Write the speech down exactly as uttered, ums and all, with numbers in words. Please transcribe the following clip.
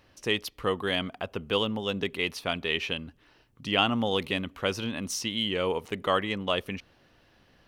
States program at the Bill and Melinda Gates Foundation, Deanna Mulligan, President and C E O of the Guardian Life Insurance.